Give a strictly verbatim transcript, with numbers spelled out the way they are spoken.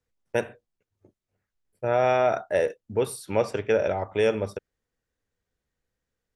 ف ف- بص، مصر كده العقلية المصرية